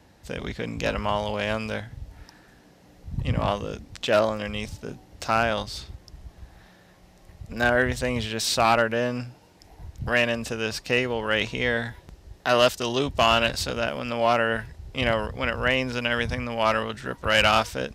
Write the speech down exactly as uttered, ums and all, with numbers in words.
that we couldn't get them all the way under, you know, all the gel underneath the tiles. Now everything's just soldered in. Ran into this cable right here. I left a loop on it so that when the water, you know, when it rains and everything, the water will drip right off it.